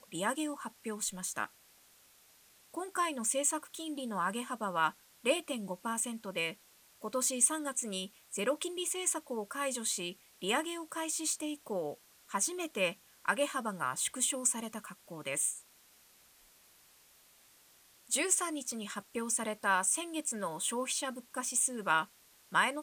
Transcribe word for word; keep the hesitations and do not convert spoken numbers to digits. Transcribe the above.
利上げを発表しました。今回の政策金利の上げ幅は ゼロてんごパーセント で、今年さんがつにゼロ金利政策を解除し、利上げを開始して以降、初めて上げ幅が縮小された格好です。じゅうさんにちに発表された先月の消費者物価指数は、前の